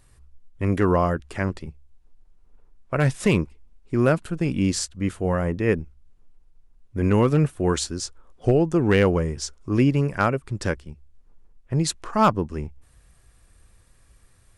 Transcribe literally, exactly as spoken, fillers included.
in Girard County. But I think he left for the east before I did. The Northern forces hold the railways leading out of Kentucky, and he's probably